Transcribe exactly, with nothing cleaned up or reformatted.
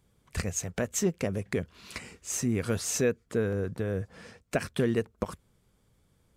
très sympathique avec ses recettes de tartelettes portugaises,